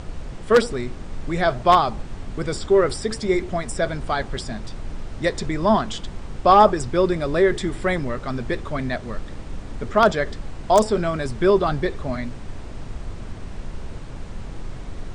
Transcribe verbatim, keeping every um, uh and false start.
Firstly, we have Bob with a score of sixty-eight point seven five percent. Yet to be launched, Bob is building a Layer two framework on the Bitcoin network. The project, also known as Build on Bitcoin,